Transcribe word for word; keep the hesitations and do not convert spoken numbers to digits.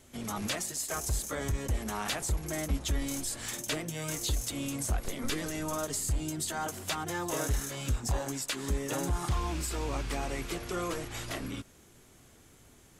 My message starts to spread and I had so many dreams. Then you hit your teens, life ain't really what it seems. Try to find out what it means. Always do it on my own, so I gotta get through it. And